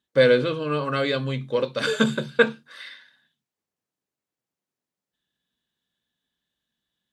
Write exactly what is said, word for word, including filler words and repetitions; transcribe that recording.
Pero eso es una una vida muy corta.